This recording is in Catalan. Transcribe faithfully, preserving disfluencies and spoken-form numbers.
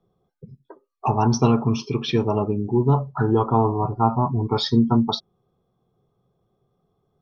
Abans de la construcció de l'avinguda, el lloc albergava un recinte amb passeig.